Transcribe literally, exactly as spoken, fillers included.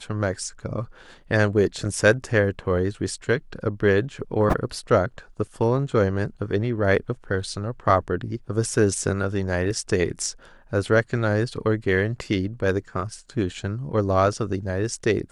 from Mexico, and which in said territories restrict, abridge, or obstruct the full enjoyment of any right of person or property of a citizen of the United States, as recognized or guaranteed by the Constitution or laws of the United States